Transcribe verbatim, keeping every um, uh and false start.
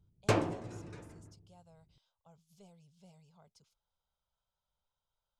Any other services together are very, very hard to find.